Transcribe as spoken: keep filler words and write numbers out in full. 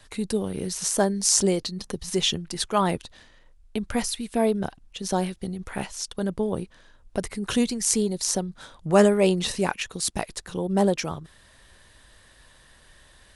Coudoy, as the sun slid into the position described, impressed me very much as I have been impressed, when a boy, by the concluding scene of some well-arranged theatrical spectacle or melodrama.